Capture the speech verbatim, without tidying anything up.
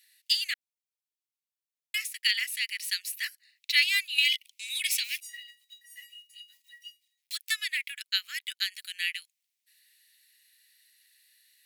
ఈ నారాస కళాసాగర్ సంస్థ ట్రయాన్యుయల్ మూడు సంవత్సరాలకు ఒకసారి ఇచ్చే బహుమతి ఉత్తమ నటుడు అవార్డు అందుకున్నాడు.